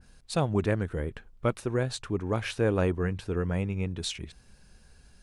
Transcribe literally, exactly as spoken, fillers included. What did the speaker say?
Some would emigrate, but the rest would rush their labor into the remaining industries.